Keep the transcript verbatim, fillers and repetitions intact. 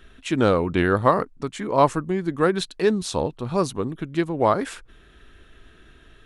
Don't you know, dear heart, that you offered me the greatest insult a husband could give a wife?